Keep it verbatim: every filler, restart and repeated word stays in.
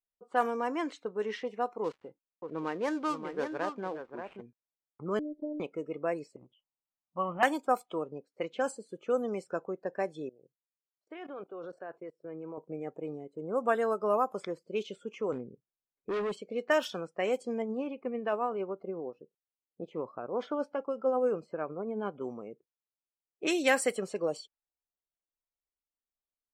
тот самый момент, чтобы решить вопросы. Но момент был безвозвратно упущен. Мой начальник Игорь Борисович был занят во вторник, встречался с учеными из какой-то академии. В среду он тоже, соответственно, не мог меня принять. У него болела голова после встречи с учеными. И его секретарша настоятельно не рекомендовала его тревожить. Ничего хорошего с такой головой он все равно не надумает. И я с этим согласилась.